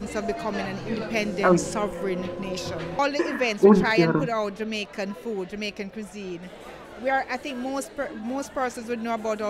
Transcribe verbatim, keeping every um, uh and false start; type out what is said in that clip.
of becoming an independent, um, sovereign nation. All the events we try and put out Jamaican food, Jamaican cuisine. We are, I think most per, most persons would know about our